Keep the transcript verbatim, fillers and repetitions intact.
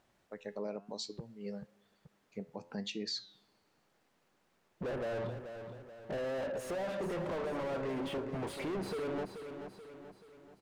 para que a galera possa dormir, né? Que é importante isso. Verdade, verdade, verdade. É, você acha que tem problema lá de tipo mosquito?